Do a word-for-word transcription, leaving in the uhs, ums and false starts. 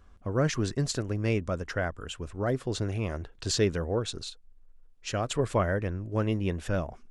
A rush was instantly made by the trappers, with rifles in hand, to save their horses. Shots were fired and one Indian fell,